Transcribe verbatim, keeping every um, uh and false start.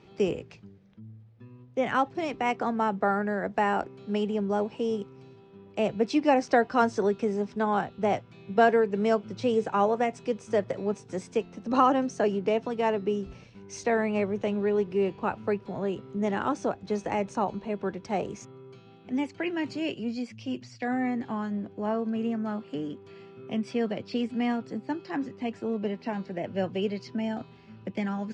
thick. Then I'll put it back on my burner about medium-low heat. And, but you got to stir constantly, because if not, that butter, the milk, the cheese, all of that's good stuff that wants to stick to the bottom. So you definitely got to be stirring everything really good quite frequently. And then I also just add salt and pepper to taste. And that's pretty much it. You just keep stirring on low, medium, low heat until that cheese melts. And sometimes it takes a little bit of time for that Velveeta to melt. But then all of a